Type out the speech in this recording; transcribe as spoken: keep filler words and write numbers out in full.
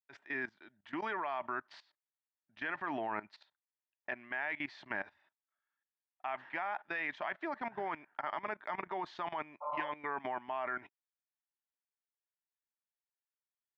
is Julia Roberts, Jennifer Lawrence, and Maggie Smith. I've got they, so I feel like I'm going. I'm gonna. I'm gonna go with someone younger, more modern.